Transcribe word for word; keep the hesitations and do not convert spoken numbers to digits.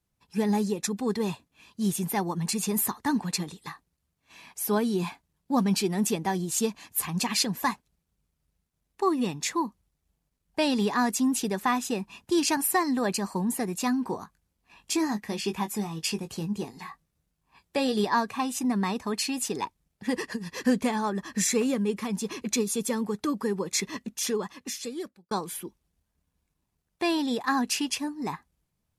原来野猪部队已经在我们之前扫荡过这里了，所以我们只能捡到一些残渣剩饭。不远处，贝里奥惊奇地发现地上散落着红色的浆果，这可是他最爱吃的甜点了。贝里奥开心地埋头吃起来。太好了，谁也没看见，这些浆果都归我吃，吃完谁也不告诉。贝里奥吃撑了，